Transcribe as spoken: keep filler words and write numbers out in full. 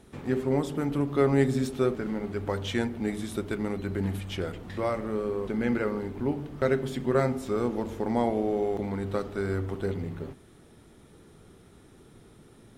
E frumos pentru că nu există termenul de pacient, nu există termenul de beneficiar. Doar de membri ai unui club care cu siguranță vor forma o comunitate puternică.